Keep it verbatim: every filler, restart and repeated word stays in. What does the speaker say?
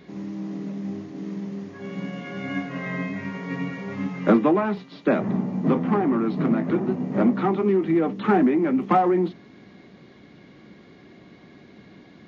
As the last step, the primer is connected and continuity of timing and firing